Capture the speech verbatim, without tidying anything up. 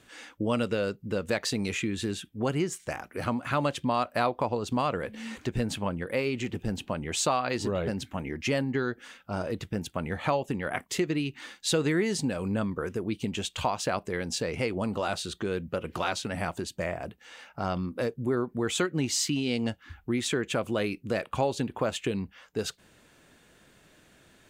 One of the, the vexing issues is, what is that? How, how much mo- alcohol is moderate? Depends upon your age. It depends upon your size. It right. depends upon your gender. Uh, it depends upon your health and your activity. So there is no number that we can just toss out there and say, hey, one glass is good, but a glass and a half is bad. Um, we're, we're certainly seeing research of late that calls into question this